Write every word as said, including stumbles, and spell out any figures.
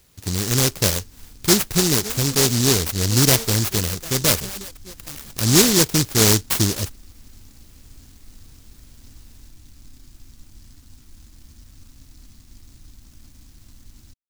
in your N H L, please pin your ten Golden Years and we'll meet up Wednesday night for a beverage. I'm really looking forward to a